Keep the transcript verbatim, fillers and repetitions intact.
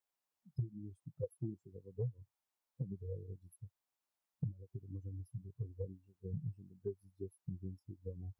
Jeśli pracujesz zawodowo, obydwaj rodzice, ale kiedy możemy sobie pozwolić, żeby, żeby być z dzieckiem więcej w domu,